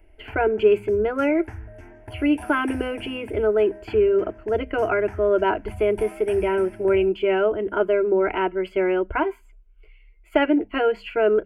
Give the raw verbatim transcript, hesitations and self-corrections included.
from Jason Miller, three clown emojis, and a link to a Politico article about DeSantis sitting down with Morning Joe and other more adversarial press. Seventh post from